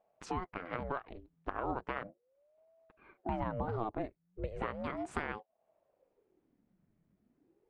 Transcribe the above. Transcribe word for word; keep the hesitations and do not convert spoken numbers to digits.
Chắc ai vậy? Táo mà can. Bây giờ mỗi hộp ấy bị dán nhãn sai.